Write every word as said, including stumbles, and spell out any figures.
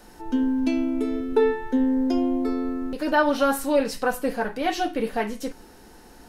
И когда вы уже освоились в простых арпеджио, переходите